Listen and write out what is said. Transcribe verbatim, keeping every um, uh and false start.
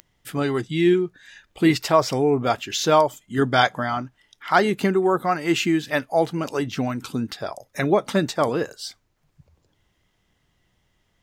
Familiar with you, please tell us a little about yourself, your background, how you came to work on issues, and ultimately join Clintel, and what Clintel is.